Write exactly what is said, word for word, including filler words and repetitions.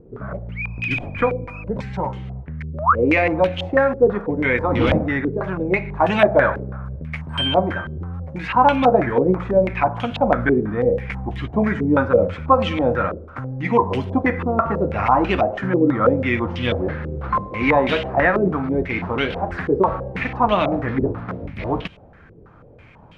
육 초, 칠 초. 에이아이가 취향까지 고려해서 여행 계획을 짜주는 게 가능할까요? 가능합니다. 사람마다 여행 취향이 다 천차만별인데 뭐 교통이 중요한 사람, 숙박이 중요한 사람, 이걸 어떻게 파악해서 나에게 맞춤형으로 여행 계획을 주냐고요? 에이아이가 다양한 종류의 데이터를 학습해서 패턴화하면 됩니다.